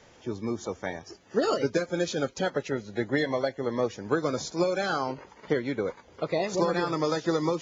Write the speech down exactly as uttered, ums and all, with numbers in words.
fuels move so fast. Really? The definition of temperature is the degree of molecular motion. We're going to slow down. Here, you do it. Okay. Slow down the molecular motion.